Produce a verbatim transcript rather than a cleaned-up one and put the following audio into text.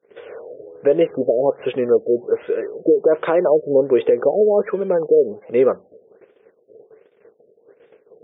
wenn ich die Wahl habe zwischen den Booten, es gab keinen einzigen Moment, wo ich denke, oh, ich hole mir mal einen gelben. Nee, Mann.